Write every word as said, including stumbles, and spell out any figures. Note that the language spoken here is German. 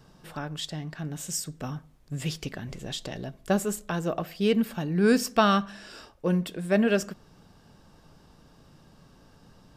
Fragen stellen kann. Das ist super wichtig an dieser Stelle. Das ist also auf jeden Fall lösbar. Und wenn du das